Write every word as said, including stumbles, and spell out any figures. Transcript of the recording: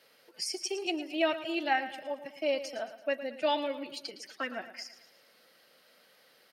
Sitting in the V I P lounge of the theatre when the drama reached its climax.